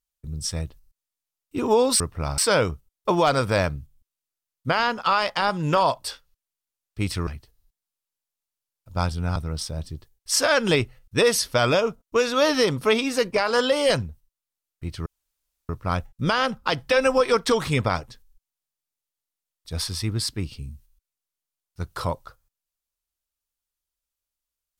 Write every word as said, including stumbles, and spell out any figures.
and said, "You also reply, so, are one of them." "Man, I am not," Peter replied. About another asserted, "Certainly, this fellow was with him, for he's a Galilean." Peter replied, "Man, I don't know what you're talking about." Just as he was speaking, the cock